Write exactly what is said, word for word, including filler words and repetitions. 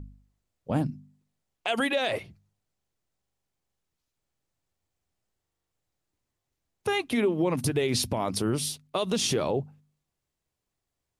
When? Every day. Thank you to one of today's sponsors of the show,